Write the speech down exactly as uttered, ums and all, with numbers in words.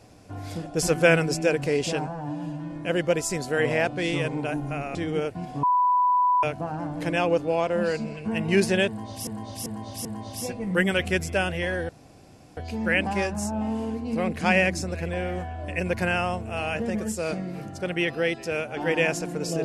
this event and this dedication. Everybody seems very happy, and uh, to uh, a canal with water and, and using it, bringing their kids down here, their grandkids, throwing kayaks in the canoe in the canal. Uh, I think it's uh, it's going to be a great uh, a great asset for the city.